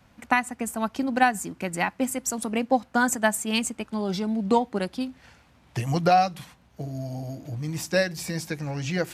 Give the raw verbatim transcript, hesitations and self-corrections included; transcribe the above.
está essa questão aqui no Brasil? Quer dizer, a percepção sobre a importância da ciência e tecnologia mudou por aqui? Tem mudado. O, o Ministério de Ciência e Tecnologia